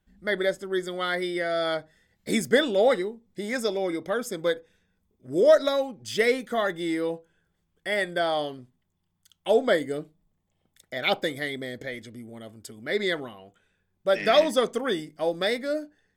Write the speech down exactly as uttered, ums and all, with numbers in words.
Maybe that's the reason why he uh, he's been loyal. He is a loyal person, but Wardlow, Jade Cargill, and um, Omega, and I think Hangman Page will be one of them too. Maybe I'm wrong. But those are three, Omega,